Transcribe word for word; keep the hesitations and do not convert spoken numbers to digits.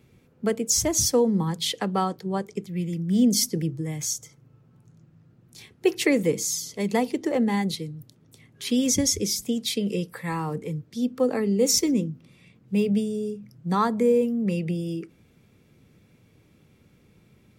but it says so much about what it really means to be blessed. Picture this. I'd like you to imagine Jesus is teaching a crowd and people are listening, maybe nodding, maybe